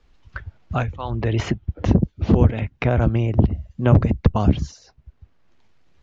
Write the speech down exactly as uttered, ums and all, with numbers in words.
I found the recipe for a caramel nougat bars.